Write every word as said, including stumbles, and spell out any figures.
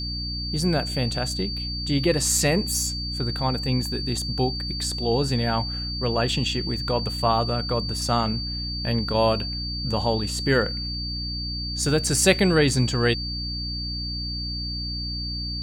Isn't that fantastic? Do you get a sense for the kind of things that this book explores in our relationship with God the Father, God the Son, and God the Holy Spirit? So that's the second reason to read.